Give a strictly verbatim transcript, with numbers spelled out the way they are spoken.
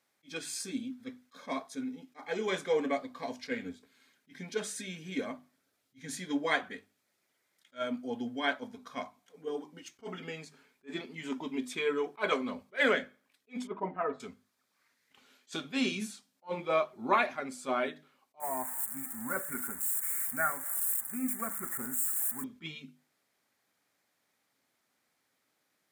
you just see the cut, and I always go on about the cut of trainers. You can just see here, you can see the white bit, um, or the white of the cut, well, which probably means they didn't use a good material. I don't know. But anyway, into the comparison. So these on the right hand side are the replicas. Now, these replicas would be